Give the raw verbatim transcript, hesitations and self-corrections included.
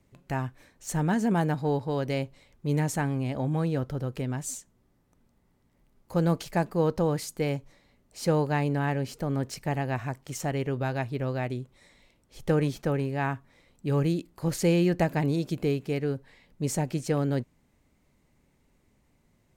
たさまざまな方法で皆さんへ思いを届けます。この企画を通して障害のある人の力が発揮される場が広がり、一人一人がより個性豊かに生きていける三崎町の